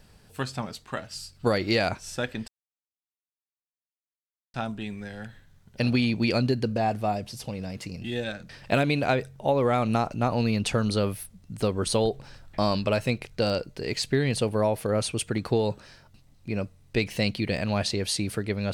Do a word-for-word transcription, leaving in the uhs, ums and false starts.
First time it's press. Right, yeah. Second time being there. And we, we undid the bad vibes of twenty nineteen. Yeah. And I mean, I all around, not not only in terms of the result, um, but I think the, the experience overall for us was pretty cool. You know, big thank you to N Y C F C for giving us